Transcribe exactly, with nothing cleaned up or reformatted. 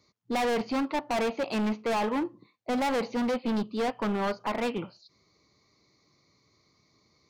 La versión que aparece en este álbum es la versión definitiva con nuevos arreglos.